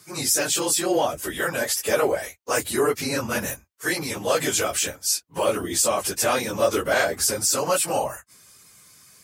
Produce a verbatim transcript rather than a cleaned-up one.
Essentials you'll want for your next getaway, like European linen, premium luggage options, buttery soft Italian leather bags, and so much more.